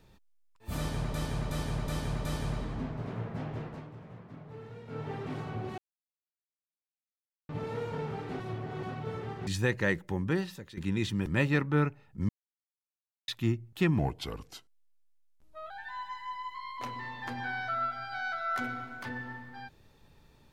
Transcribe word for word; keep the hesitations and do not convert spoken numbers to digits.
Τις δέκα εκπομπές θα ξεκινήσει με Μέγερμπερ, Μίσκι και Μότσαρτ.